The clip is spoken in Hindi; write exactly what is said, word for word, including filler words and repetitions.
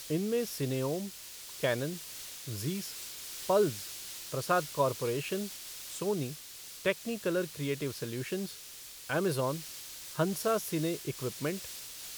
इनमें सिनेओम, कैनन, ज़ीस, पल्ज़, प्रसाद corporation, Soni, Technicolor creative solutions, Amazon, हंसा सिने इक्विपमेंट,